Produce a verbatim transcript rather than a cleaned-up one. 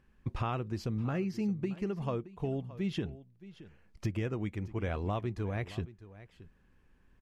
part of this amazing beacon of hope called Vision. Together we can put our love into action.